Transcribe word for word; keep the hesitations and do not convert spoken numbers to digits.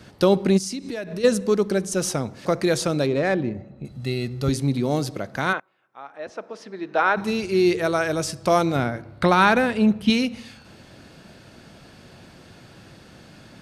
Então, o princípio é a desburocratização. Com a criação da Eireli, de dois mil e onze para cá, essa possibilidade ela, ela se torna clara em que